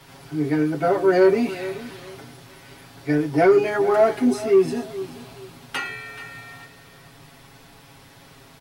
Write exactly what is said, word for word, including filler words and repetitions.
We got it about ready. Got it down there where I can seize it.